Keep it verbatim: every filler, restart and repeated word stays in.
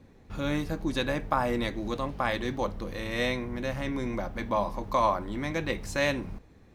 เฮ้ยถ้ากูจะได้ไปเนี่ยกูก็ต้องไปด้วยบทตัวเองไม่ได้ให้มึงแบบไปบอกเขาก่อนนี้แม่งก็เด็กเส้น